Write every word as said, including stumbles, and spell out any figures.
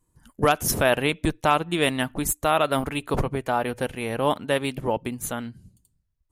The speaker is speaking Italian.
Rudd's Ferry più tardi venne acquistata da un ricco proprietario terriero, David Robinson.